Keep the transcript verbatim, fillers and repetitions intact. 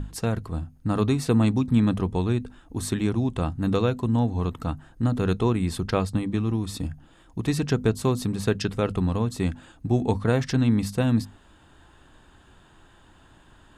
церкви народився майбутній митрополит у селі Рута, недалеко Новгородка, на території сучасної Білорусі. У тисяча п'ятсот сімдесят четвертому році був охрещений місцевим